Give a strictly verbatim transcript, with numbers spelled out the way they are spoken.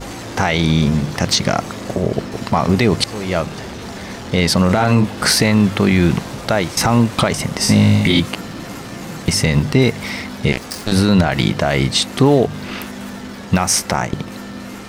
隊員たちがこう、まあ、腕を競い合うみたいな、えー、そのランク戦というのだいさんかい戦ですね。 B 戦で、えー、鈴成大地と那須隊員